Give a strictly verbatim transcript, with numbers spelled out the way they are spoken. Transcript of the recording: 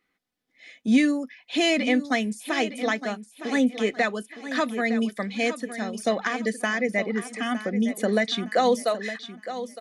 You hid in plain sight like a blanket that was covering me from head to toe. So I've decided that it is time for me to let you go. So